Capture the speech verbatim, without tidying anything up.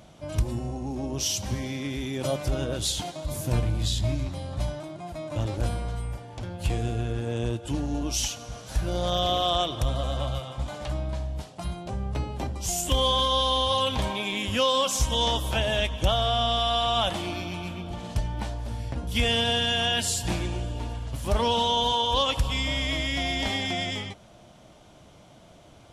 Τους πειρατές Φαρισί τα λένε και τους χαλά. Στον ήλιο στο φεγγάρι και στην βροχή